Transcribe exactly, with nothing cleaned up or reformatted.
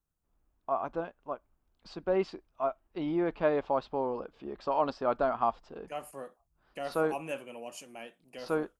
I, I don't like. So basically, are you okay if I spoil it for you? Because honestly, I don't have to. Go for it. Go so, for it. I'm never gonna watch it, mate. Go so, for it.